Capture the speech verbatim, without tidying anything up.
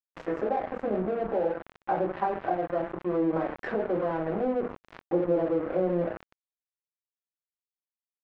So that's just an example of a type of recipe where you might trickle down the meat with whatever's in